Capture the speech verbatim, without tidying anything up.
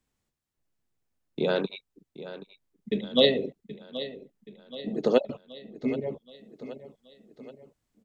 يعني يعني بتغير بتغير بتغير